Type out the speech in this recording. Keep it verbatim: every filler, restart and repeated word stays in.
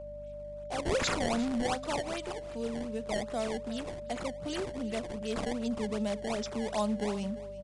At this point, we are covered full with the authorities as a police investigation into the matter is still ongoing.